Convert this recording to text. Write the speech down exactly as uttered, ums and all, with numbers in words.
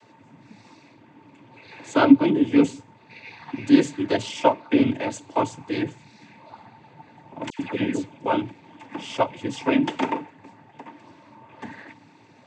So I'm going to use this with the shopping as positive. I'm going to use one shop history.